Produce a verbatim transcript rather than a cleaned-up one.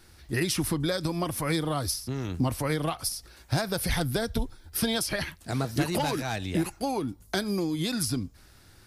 يعيشوا في بلادهم مرفوعي الراس مرفوعي الرأس. هذا في حد ذاته ثنية صحيحة. أما الضريبة غالية. يقول أنه يلزم